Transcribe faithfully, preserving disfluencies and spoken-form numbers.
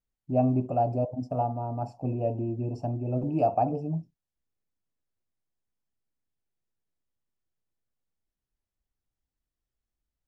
Yang dipelajari selama Mas kuliah di jurusan geologi apa aja sih Mas?